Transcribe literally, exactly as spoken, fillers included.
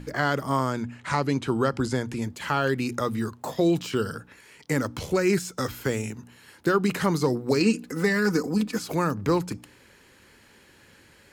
Add on having to represent the entirety of your culture in a place of fame. There becomes a weight there that we just weren't built to.